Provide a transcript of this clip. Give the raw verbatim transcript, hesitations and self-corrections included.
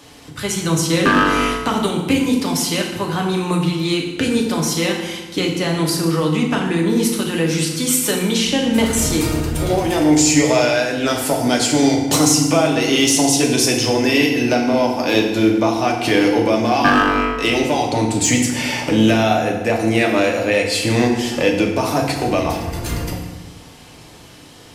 présidentielle, pardon, pénitentiaire, programme immobilier pénitentiaire, qui a été annoncé aujourd'hui par le ministre de la Justice, Michel Mercier. On revient donc sur euh, l'information principale et essentielle de cette journée, la mort de Barack Obama. Et on va entendre tout de suite la dernière réaction de Barack Obama.